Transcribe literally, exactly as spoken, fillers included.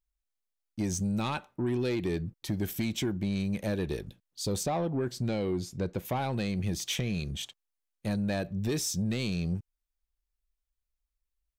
is not related to the feature being edited. So SolidWorks knows that the file name has changed and that this name